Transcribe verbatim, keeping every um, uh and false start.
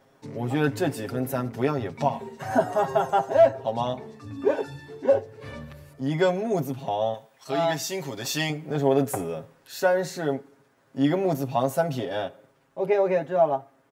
我觉得这几分咱不要也罢，好吗？一个木字旁和一个辛苦的辛，那是我的子。山是一个木字旁三撇。OK OK， 知道了。